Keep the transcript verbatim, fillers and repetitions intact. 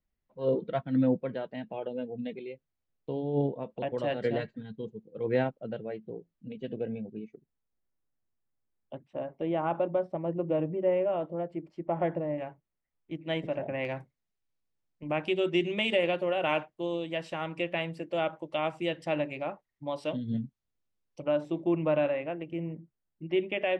और उत्तराखंड में ऊपर जाते हैं पहाड़ों में घूमने के लिए, तो आपको थोड़ा अच्छा सा अच्छा। रिलैक्स महसूस करोगे आप, अदरवाइज तो नीचे तो गर्मी हो गई है शुरू। अच्छा तो यहाँ पर बस समझ लो गर्मी रहेगा और थोड़ा चिपचिपाहट रहेगा, इतना ही फर्क अच्छा। रहेगा। बाकी तो दिन में ही रहेगा, थोड़ा रात को या शाम के टाइम से तो आपको काफी अच्छा लगेगा मौसम, हम्म हम्म। थोड़ा सुकून भरा रहेगा, लेकिन दिन के टाइम